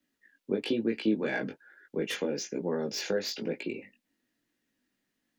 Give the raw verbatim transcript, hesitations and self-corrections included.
WikiWikiWeb, which was the world's first wiki.